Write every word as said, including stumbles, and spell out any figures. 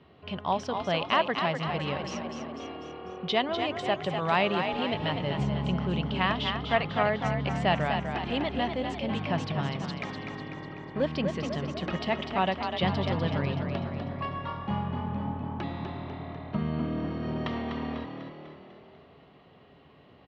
can also play advertising videos. Generally accept a variety of payment methods, including cash, credit cards, et cetera. Payment methods can be customized. Lifting system to protect product gentle delivery.